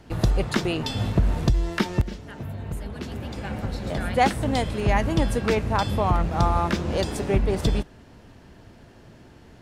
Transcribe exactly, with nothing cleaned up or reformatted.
it to be. So what do you think about Fashion Strike? Yes, definitely. I think it's a great platform. Um, it's a great place to be.